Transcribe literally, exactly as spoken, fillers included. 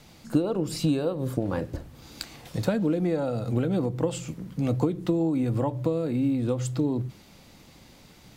Русия в момента. И това е големия, големия въпрос, на който и Европа и изобщо